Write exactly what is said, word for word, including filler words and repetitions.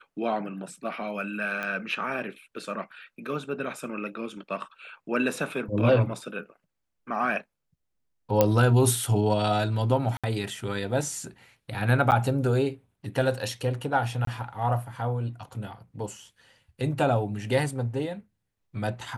واعمل مصلحة، ولا مش عارف بصراحة. الجواز بدري احسن ولا الجواز متأخر، ولا اسافر بره والله مصر معاك؟ والله بص، هو الموضوع محير شوية بس. يعني أنا بعتمده إيه لثلاث أشكال كده عشان أح- أعرف أحاول أقنعك. بص، أنت لو مش جاهز ماديا ما تح...